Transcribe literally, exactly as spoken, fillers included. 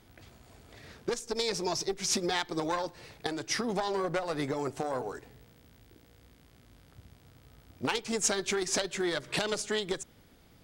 This, to me, is the most interesting map in the world and the true vulnerability going forward. nineteenth century, century of chemistry gets